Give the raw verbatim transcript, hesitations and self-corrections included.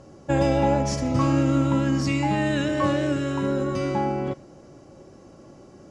hurts to lose you.